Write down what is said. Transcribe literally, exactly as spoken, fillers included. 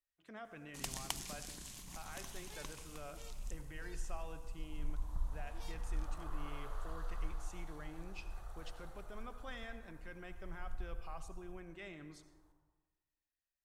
It can happen to anyone, but uh, I think that this is a, a very solid team that gets into the four to eight seed range, which could put them in the play-in and could make them have to possibly win games.